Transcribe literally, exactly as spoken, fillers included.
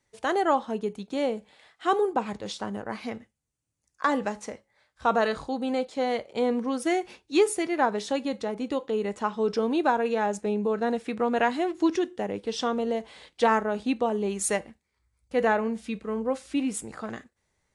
گرفتن راه‌های دیگه همون برداشتن رحمه. البته خبر خوب اینه که امروزه یه سری روش‌های جدید و غیر تهاجمی برای از بین بردن فیبروم رحم وجود داره که شامل جراحی با لیزره که در اون فیبروم رو فریز میکنن.